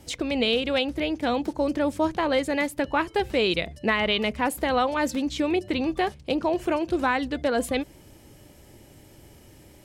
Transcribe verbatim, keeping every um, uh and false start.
O Atlético Mineiro entra em campo contra o Fortaleza nesta quarta-feira, na Arena Castelão, às vinte e uma e trinta, em confronto válido pela semifinal.